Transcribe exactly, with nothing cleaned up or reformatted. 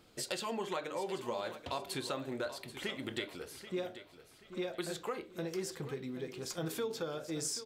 It's, it's almost like an overdrive up to something that's completely ridiculous. Yeah, yeah, which is great. And it is completely ridiculous. And the filter is